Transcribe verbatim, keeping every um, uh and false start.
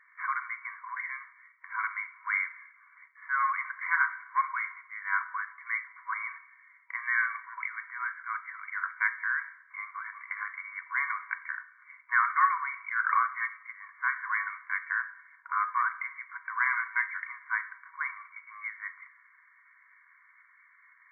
how to make an illusion and how to make flames. So in the past, one way to do that was to make a flame, and then what we would do is go to your effectors and go ahead and add a random effector. Now normally your object is inside the random effector, uh, but if you put the random effector inside the flame, you can use it